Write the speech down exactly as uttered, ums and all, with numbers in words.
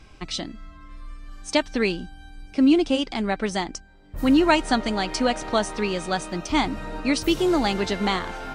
Action. Step three. Communicate and represent. When you write something like two x plus three is less than ten, you're speaking the language of math.